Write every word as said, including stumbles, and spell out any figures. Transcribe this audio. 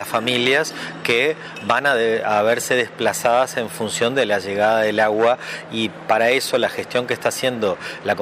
Familias que van a, de, a verse desplazadas en función de la llegada del agua, y para eso la gestión que está haciendo la